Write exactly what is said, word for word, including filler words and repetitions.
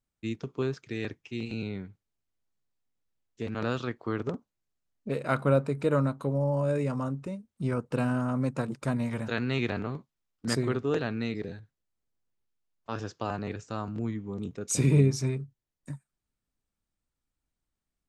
¿Y tú puedes creer que, que no las recuerdo? Eh, acuérdate que era una como de diamante y otra metálica negra. Otra negra, ¿no? Me Sí, acuerdo de la negra. Ah, esa espada negra estaba muy bonita sí, también. sí.